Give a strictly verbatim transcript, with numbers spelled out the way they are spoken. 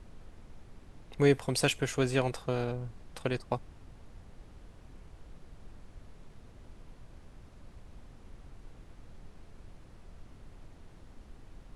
Oui, comme ça, je peux choisir entre, euh, entre les trois.